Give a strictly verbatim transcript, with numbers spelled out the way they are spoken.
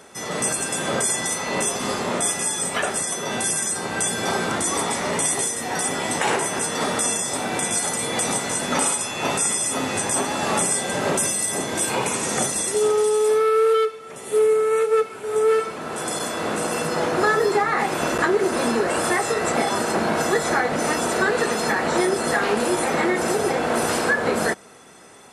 Garden has tons of attractions, dining, and entertainment. Perfect for